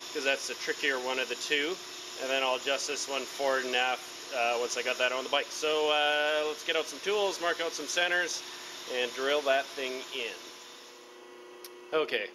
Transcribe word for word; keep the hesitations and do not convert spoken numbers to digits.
because that's the trickier one of the two. And then I'll adjust this one forward and aft uh, once I got that on the bike. So uh, let's get out some tools, mark out some centers, and drill that thing in. Okay,